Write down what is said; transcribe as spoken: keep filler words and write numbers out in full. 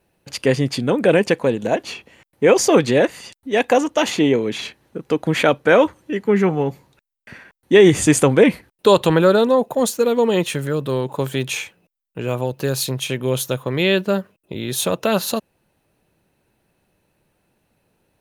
que a gente não garante a qualidade. Eu sou o Jeff e a casa tá cheia hoje. Eu tô com o Chapéu e com o Jumon. E aí, vocês estão bem? Tô, tô melhorando consideravelmente, viu, do Covid. Já voltei a sentir gosto da comida e só tá... Só...